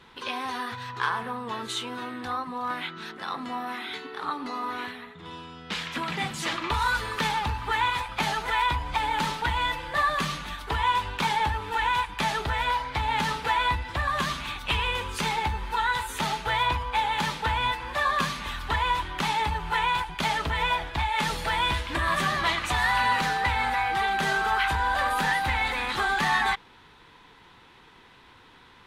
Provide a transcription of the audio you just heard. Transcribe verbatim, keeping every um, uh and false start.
Yeah, I don't want you no more, no more, no more. 도대체 뭔데 왜, 왜, 왜 너, 왜, 왜, 왜, 왜 너 이제 와서 왜, 왜 너, 왜, 왜, 왜, 왜 너 정말 처음에 날 두고 흘렀을 때보다